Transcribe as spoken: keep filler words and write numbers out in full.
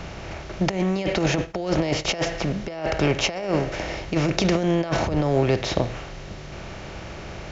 Да нет, уже поздно, я сейчас тебя отключаю и выкидываю нахуй на улицу.